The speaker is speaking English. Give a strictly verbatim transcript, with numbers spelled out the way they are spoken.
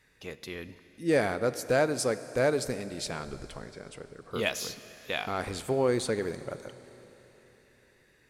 Get, dude. Yeah, that's that is like that is the indie sound of the twenty tens right there. Perfectly. Yes. Yeah. Uh, his voice, like everything about that.